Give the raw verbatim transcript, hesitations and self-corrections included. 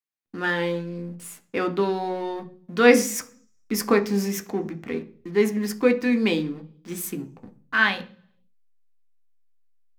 Mas eu dou dois biscoitos Scooby pra ele. Dois biscoitos e meio de cinco. Ai,